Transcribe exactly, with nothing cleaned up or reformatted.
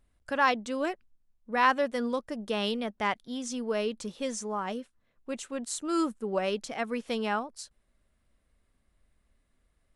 Could I do it, rather than look again at that easy way to his life, which would smooth the way to everything else?